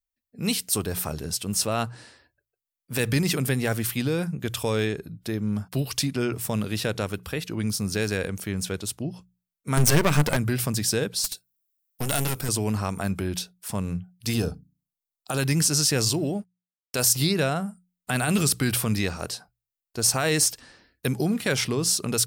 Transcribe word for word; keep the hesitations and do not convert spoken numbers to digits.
nicht so der Fall ist. Und zwar, wer bin ich und wenn ja, wie viele? Getreu dem Buchtitel von Richard David Precht, übrigens ein sehr, sehr empfehlenswertes Buch. Man selber hat ein Bild von sich selbst und andere Personen haben ein Bild von dir. Allerdings ist es ja so, dass jeder ein anderes Bild von dir hat. Das heißt, im Umkehrschluss, und das